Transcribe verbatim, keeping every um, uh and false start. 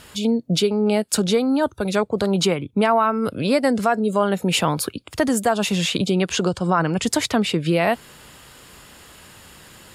godzin dziennie, codziennie od poniedziałku do niedzieli. Miałam jeden, dwa dni wolne w miesiącu i wtedy zdarza się, że się idzie nieprzygotowanym. Znaczy coś tam się wie,